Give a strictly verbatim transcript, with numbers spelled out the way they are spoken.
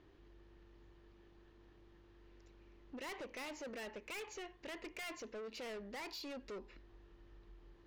брат и катя брат и катя брат и катя получают дачи youtube